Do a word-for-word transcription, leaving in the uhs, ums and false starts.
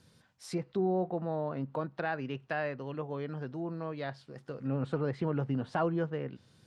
Sí estuvo como en contra directa de todos los gobiernos de turno, ya s- esto, nosotros decimos los dinosaurios del,